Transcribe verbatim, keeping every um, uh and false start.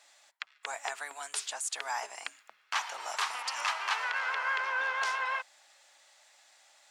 where everyone's just arriving at the Love Motel.